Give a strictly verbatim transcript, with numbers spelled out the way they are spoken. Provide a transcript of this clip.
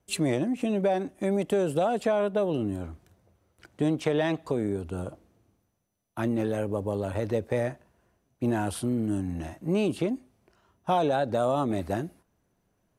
İçmeyelim. Şimdi ben Ümit Özdağ'a çağrıda bulunuyorum. Dün çelenk koyuyordu anneler babalar H D P binasının önüne. Niçin? Hala devam eden